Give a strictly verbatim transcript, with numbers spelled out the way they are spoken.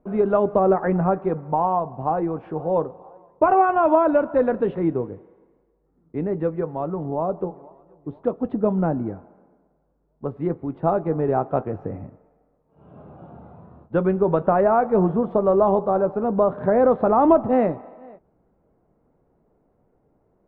रज़ी अल्लाह ताला अन्हा के बाप, भाई और शोहर परवाना वहां लड़ते लड़ते शहीद हो गए। इन्हें जब यह मालूम हुआ तो उसका कुछ गम ना लिया, बस ये पूछा कि मेरे आका कैसे हैं। जब इनको बताया कि हुजूर सल्लल्लाहु अलैहि वसल्लम बखैर और सलामत हैं,